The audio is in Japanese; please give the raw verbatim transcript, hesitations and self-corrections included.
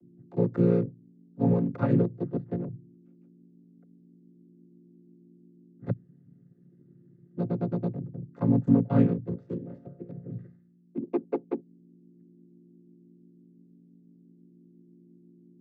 航空、主にパイロットとしての貨物のパイロットをしていましたって感じです。